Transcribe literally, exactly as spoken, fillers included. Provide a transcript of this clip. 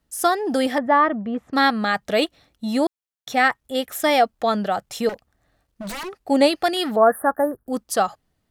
सन् दुई हजार बिसमा मात्रै यो सङ्ख्या एक सय पन्ध्र थियो, जुन कुनै पनि वर्षकै उच्च हो।